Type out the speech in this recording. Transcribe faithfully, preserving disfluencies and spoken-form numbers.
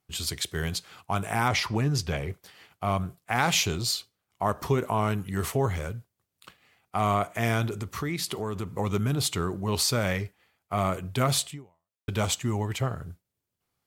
religious experience, on Ash Wednesday, um, ashes are put on your forehead, uh, and the priest or the or the minister will say, uh, "Dust you are, the dust you will return."